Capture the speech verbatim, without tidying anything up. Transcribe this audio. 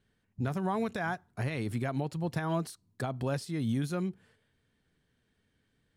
Nothing wrong with that. Hey, if you got multiple talents, God bless you. Use them.